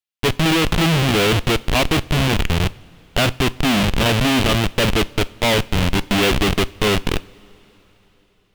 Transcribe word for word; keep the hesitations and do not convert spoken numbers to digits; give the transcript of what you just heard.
If you will come here with proper permission, after tea, my views on the subject of falsing will be able to disclose it.